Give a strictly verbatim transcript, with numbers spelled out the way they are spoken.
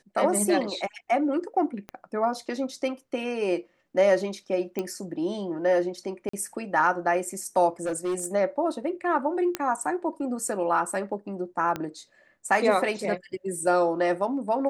Então, É assim, verdade. é, é muito complicado. Eu acho que a gente tem que ter, né? A gente que aí tem sobrinho, né? A gente tem que ter esse cuidado, dar esses toques, às vezes, né? Poxa, vem cá, vamos brincar, sai um pouquinho do celular, sai um pouquinho do tablet, sai de Pior que frente da é. televisão, né? Vamos, vamos